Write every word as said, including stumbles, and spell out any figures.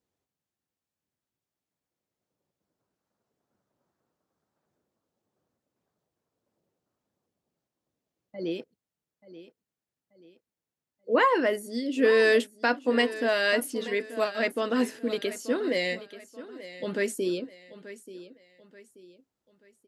Allez, allez, allez. Ouais, vas-y, je je peux pas promettre, heu, si je vais pouvoir répondre à tous les questions, mais on peut essayer.